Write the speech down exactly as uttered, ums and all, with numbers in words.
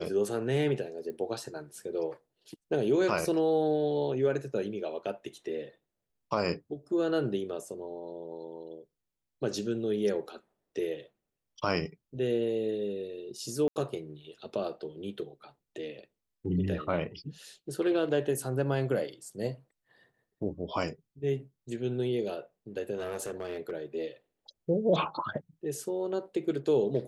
不動産ねみたいな感じでぼかしてたんですけど、なんかようやくその言われてた意味が分かってきて、はい。僕はなんで今その、まあ、自分の家を買って、はい。で、静岡県にアパートをに棟買って、みたいな。はい。それがだいたいさんぜんまん円くらいですね。おお、はい。で、自分の家がだいたいななせんまん円くらいで、おお、はい。で、そうなってくると、もう